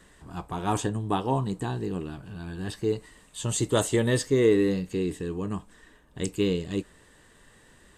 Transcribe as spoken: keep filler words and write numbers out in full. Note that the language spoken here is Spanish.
apagados en un vagón y tal. Digo, la, la verdad es que son situaciones que, que dices, bueno, hay que... Hay